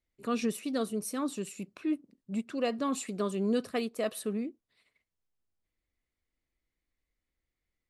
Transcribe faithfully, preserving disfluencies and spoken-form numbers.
Quand je suis dans une séance, je suis plus du tout là-dedans, je suis dans une neutralité absolue.